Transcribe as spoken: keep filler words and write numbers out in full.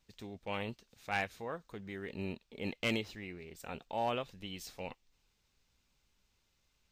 two point five four could be written in any three ways on all of these forms.